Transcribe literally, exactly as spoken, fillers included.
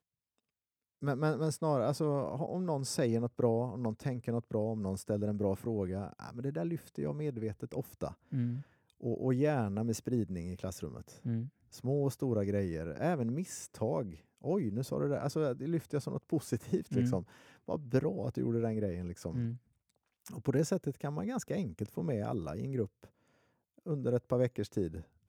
Men, men, men snarare, alltså, om någon säger något bra, om någon tänker något bra, om någon ställer en bra fråga, ja, men det där lyfter jag medvetet ofta. Mm. Och, och gärna med spridning i klassrummet. Mm. Små och stora grejer, även misstag. Oj, nu sa du det. Alltså, det lyfter jag som något positivt. Mm. Liksom. Vad bra att du gjorde den grejen. Liksom. Mm. Och på det sättet kan man ganska enkelt få med alla i en grupp under ett par veckors tid.